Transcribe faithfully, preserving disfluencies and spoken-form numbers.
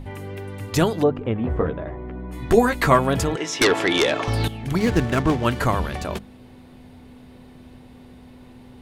Don't look any further. Borat Car Rental is here for you. We're the number one car rental.